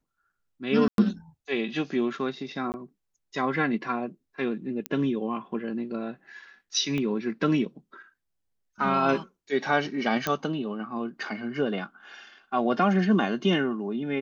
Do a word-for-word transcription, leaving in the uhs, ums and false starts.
没有、嗯、对，就比如说就像加油站里它它有那个灯油啊，或者那个轻油，就是灯油，它、哦、对它燃烧灯油然后产生热量啊。我当时是买的电热炉，因为